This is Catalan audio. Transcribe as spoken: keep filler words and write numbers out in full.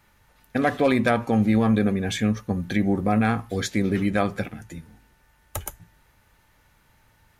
En l'actualitat conviu amb denominacions com tribu urbana o estil de vida alternatiu.